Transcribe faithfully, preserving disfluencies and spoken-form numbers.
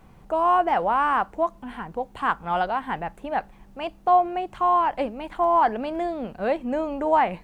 ก็แบบว่าพวกอาหารพวกผักเนาะแล้วก็อาหารแบบที่แบบไม่ต้มไม่ทอดเอ้ยไม่ทอดแล้วไม่นึ่งเอ้ยนึ่งด้วย